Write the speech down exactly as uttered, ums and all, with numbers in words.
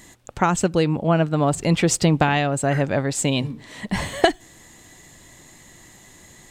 possibly one of the most interesting bios I have ever seen.